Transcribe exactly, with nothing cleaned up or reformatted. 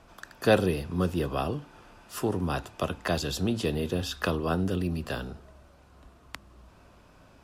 Carrer medieval format per cases mitjaneres que el van delimitant.